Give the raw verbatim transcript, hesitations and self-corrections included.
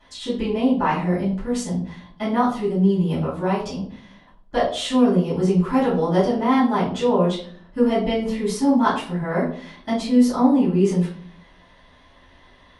should be made by her in person, and not through the medium of writing. But surely it was incredible that a man like George, who had been through so much for her, and whose only reason for